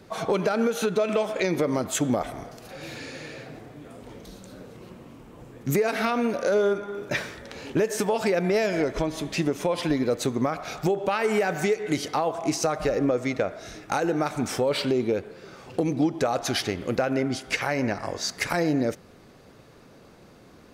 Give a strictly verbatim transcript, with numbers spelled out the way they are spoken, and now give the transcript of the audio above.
Und dann müsste dann doch irgendwann mal zumachen. Wir haben äh, letzte Woche ja mehrere konstruktive Vorschläge dazu gemacht, wobei ja wirklich auch, ich sage ja immer wieder, alle machen Vorschläge, um gut dazustehen. Und da nehme ich keine aus, keine.